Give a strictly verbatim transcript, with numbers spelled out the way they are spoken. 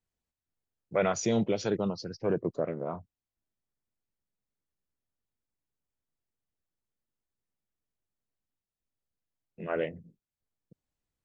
Bueno, ha sido un placer conocer sobre tu carrera. Vale.